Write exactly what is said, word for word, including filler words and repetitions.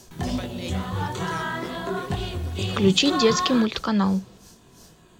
включить детский мульт канал